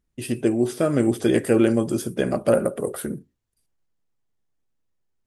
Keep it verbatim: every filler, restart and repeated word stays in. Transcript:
Y si te gusta, me gustaría que hablemos de ese tema para la próxima.